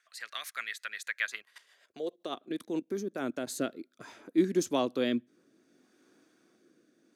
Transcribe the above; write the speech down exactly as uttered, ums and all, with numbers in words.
sieltä Afganistanista käsin. Mutta nyt kun pysytään tässä Yhdysvaltojen